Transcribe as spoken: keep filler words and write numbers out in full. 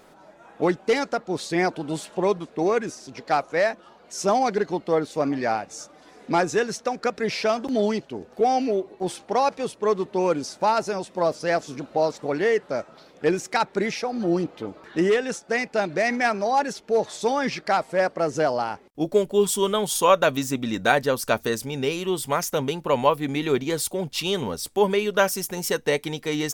oitenta por cento dos produtores de café são agricultores familiares, mas eles estão caprichando muito. Como os próprios produtores fazem os processos de pós-colheita, eles capricham muito. E eles têm também menores porções de café para zelar. O concurso não só dá visibilidade aos cafés mineiros, mas também promove melhorias contínuas por meio da assistência técnica e